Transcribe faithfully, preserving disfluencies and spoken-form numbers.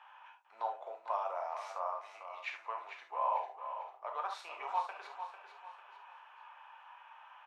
não comparar, sabe? E tipo, é muito igual. Agora sim, eu vou até pesquisar.